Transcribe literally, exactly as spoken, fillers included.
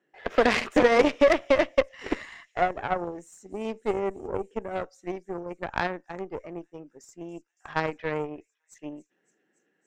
for that today. And I was sleeping, waking up, sleeping, waking up. I, I didn't do anything but sleep, hydrate, sleep.